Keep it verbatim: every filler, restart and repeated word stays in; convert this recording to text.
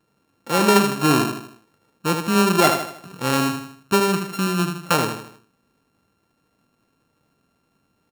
Always go. Matthew Yap and Tung Chee Hong.